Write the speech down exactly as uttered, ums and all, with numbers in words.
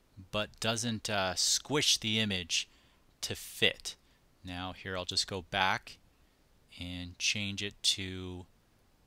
but doesn't uh, squish the image to fit. Now here I'll just go back and change it to